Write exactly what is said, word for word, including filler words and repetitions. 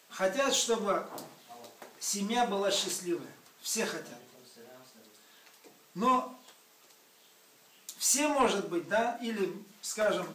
Хотят, чтобы семья была счастливая. Все хотят. Но все, может быть, да, или, скажем,